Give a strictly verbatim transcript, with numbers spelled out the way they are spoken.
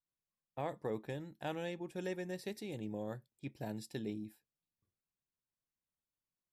Heartbroken and unable to live in the city anymore, he plans to leave.